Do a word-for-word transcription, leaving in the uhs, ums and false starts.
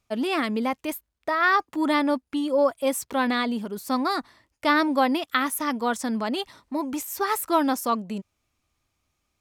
उनीहरूले हामीलाई त्यस्ता पुरानो पिओएस प्रणालीहरूसँग काम गर्ने आशा गर्छन् भनी म विश्वास गर्न सक्दिनँ।